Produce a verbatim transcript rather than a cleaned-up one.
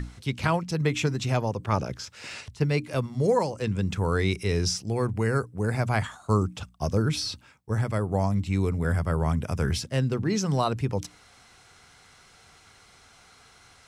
You count and make sure that you have all the products. To make a moral inventory is, Lord, where where have I hurt others? Where have I wronged you, and where have I wronged others? And the reason a lot of people t-